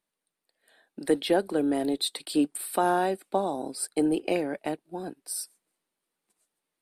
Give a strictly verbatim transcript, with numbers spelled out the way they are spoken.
The juggler managed to keep five balls in the air at once.